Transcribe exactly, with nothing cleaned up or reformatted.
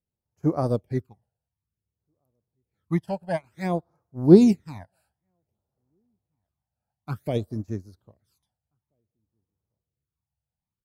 to other people. We talk about how we have a faith in Jesus Christ.